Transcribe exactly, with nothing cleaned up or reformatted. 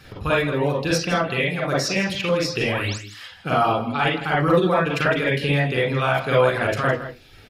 playing the role of Discount Danny. I'm like Sam's Choice Danny. Um, I, I really wanted to try to get a canned Danny laugh going. I tried